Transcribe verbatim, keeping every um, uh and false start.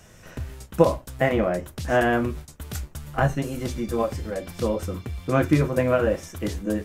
But anyway, um, I think you just need to watch it, Red. It's awesome. The most beautiful thing about this is the